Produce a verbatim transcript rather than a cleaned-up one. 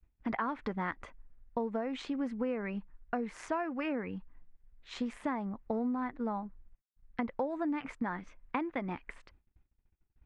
And after that, although she was weary, oh so weary, she sang all night long, and all the next night and the next.